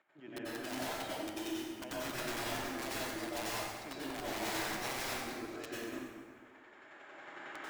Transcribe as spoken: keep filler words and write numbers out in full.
อยู่ในระดับ